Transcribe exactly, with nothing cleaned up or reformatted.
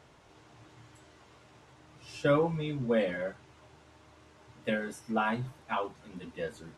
Show me where there's life out in the desert.